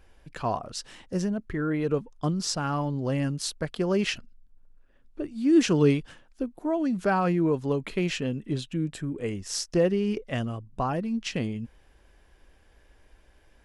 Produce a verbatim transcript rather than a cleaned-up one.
cause, as in a period of unsound land speculation. But usually, the growing value of location is due to a steady and abiding change